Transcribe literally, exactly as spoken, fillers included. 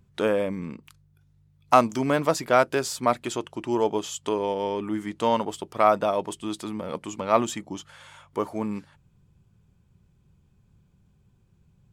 Ε, αν δούμε βασικά τις μάρκες haute couture όπως το Louis Vuitton, όπως το Prada, όπως τους, τους μεγάλους οίκους που έχουν